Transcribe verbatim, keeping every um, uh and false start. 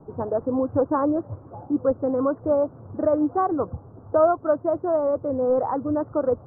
realizando hace muchos años y pues tenemos que revisarlo. Todo proceso debe tener algunas correcciones.